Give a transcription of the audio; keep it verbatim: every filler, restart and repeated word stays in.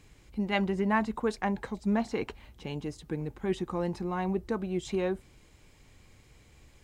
condemned as inadequate and cosmetic changes to bring the protocol into line with W T O